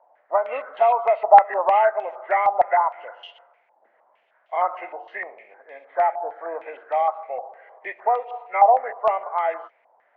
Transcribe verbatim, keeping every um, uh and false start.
when Luke tells us about the arrival of John the Baptist onto the scene in chapter three of his gospel, he quotes not only from Isaiah,